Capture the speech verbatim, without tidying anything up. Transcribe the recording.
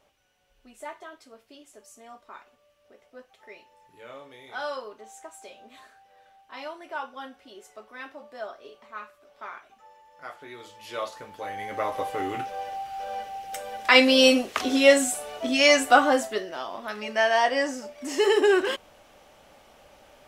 We sat down to a feast of snail pie with whipped cream. Yummy. Oh, disgusting. I only got one piece, but Grandpa Bill ate half the pie. After he was just complaining about the food. I mean, he is he is the husband though. I mean that that is